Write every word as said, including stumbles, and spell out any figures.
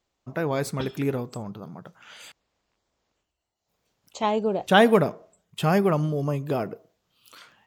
ఉంటాయి, వాయిస్ మళ్ళీ క్లియర్ అవుతూ ఉంటుంది అనమాట. చాయ్ కూడా చాయ్ కూడా చాయ్ కూడా అమ్మో మై గాడ్.